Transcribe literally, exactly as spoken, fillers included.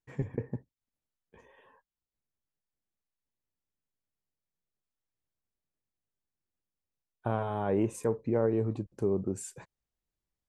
Ah, esse é o pior erro de todos.